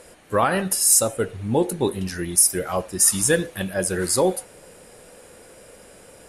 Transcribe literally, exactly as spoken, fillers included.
Bryant suffered multiple injuries throughout the season and as a result,